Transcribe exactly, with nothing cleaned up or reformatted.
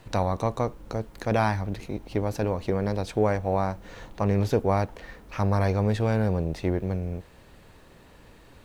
แต่ว่าก็ก็ก็ก็ได้ครับคิดว่าสะดวกคิดว่าน่าจะช่วยเพราะว่าตอนนี้รู้สึกว่าทำอะไรก็ไม่ช่วยเลยเหมือนชีวิตมัน